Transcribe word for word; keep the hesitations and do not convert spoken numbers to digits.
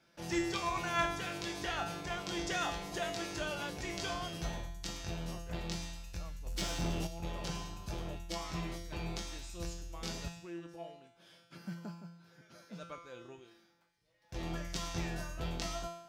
Cicciona, sandwicha, sandwicha, sandwicha la cicciona. Es la parte del Rubio.